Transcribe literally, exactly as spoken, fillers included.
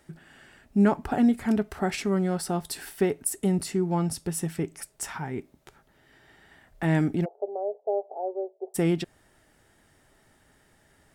Not put any kind of pressure on yourself to fit into one specific type. Um, you know, for myself, I was the sage.